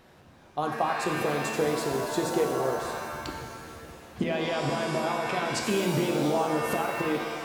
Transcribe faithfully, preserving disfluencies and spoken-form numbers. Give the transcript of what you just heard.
On Fox and Friends Tracing, it's just getting worse. Yeah, yeah, Brian, by all accounts, Ian David Long methodically